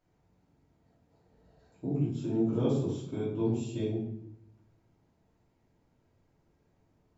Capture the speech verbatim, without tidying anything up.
улица некрасовская дом семь